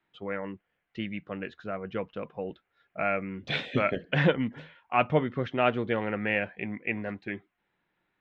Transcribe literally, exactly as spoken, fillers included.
away on T V pundits because I have a job to uphold. Um, but um, I'd probably push Nigel de Jong and Amir in, in them two.